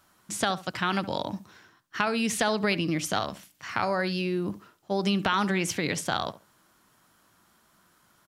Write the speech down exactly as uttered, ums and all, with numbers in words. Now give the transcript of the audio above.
self-accountable? How are you celebrating yourself? How are you holding boundaries for yourself?